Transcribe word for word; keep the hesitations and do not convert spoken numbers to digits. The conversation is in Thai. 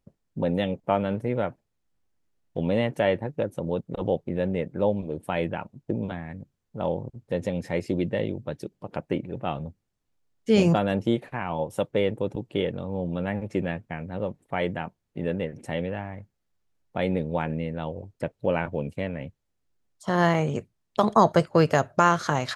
เหมือนอย่างตอนนั้นที่แบบผมไม่แน่ใจถ้าเกิดสมมติระบบอินเทอร์เน็ตล่มหรือไฟดับขึ้นมาเนี่ยเราจะยังใช้ชีวิตได้อยู่ปัจจุปกติหรือเปล่าเนอะเหมือนตอนจริงนั้นที่ข่าวสเปนโปรตุเกสเนอะผมมานั่งจินตนาการถ้ากับไฟดับอินเทอร์เน็ตใช้ไม่ได้ไปหนึ่งวันเนี่ยเราจะโกลาหลแค่ไหน ใช่ต้องออกไปคุยกับป้าขาย